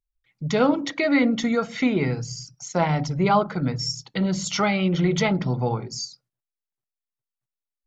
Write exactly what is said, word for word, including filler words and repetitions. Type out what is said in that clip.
"Don't give in to your fears," said the alchemist in a strangely gentle voice.